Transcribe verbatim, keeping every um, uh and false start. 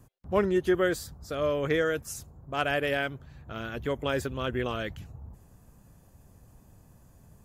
Morning YouTubers, so here it's about eight A M Uh, at your place it might be like